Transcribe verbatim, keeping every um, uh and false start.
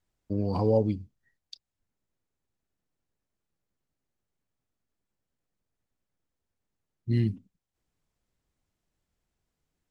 وهواوي. مم.